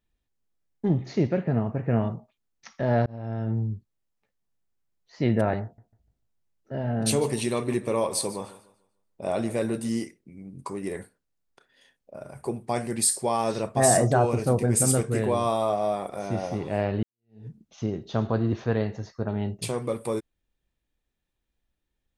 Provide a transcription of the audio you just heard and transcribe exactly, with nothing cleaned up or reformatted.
Mm, sì, perché no? Perché no? Ehm, sì, dai. Diciamo che Ehm, girabili però, insomma, eh, a livello di, mh, come dire, eh, compagno di squadra, eh, esatto, passatore, stavo tutti questi pensando a aspetti quello. Sì, sì, qua, eh, eh, lì sì, c'è un po' di differenza c'è sicuramente. un bel po'